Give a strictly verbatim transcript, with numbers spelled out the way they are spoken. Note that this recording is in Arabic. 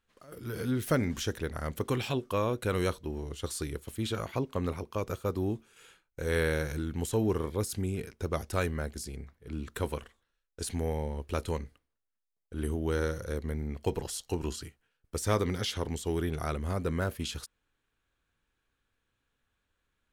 الفن بشكل عام. فكل حلقة كانوا ياخدوا شخصية. ففي حلقة من الحلقات أخذوا المصور الرسمي تبع تايم ماجازين الكفر اسمه بلاتون اللي هو من قبرص قبرصي، بس هذا من أشهر مصورين العالم. هذا ما في شخص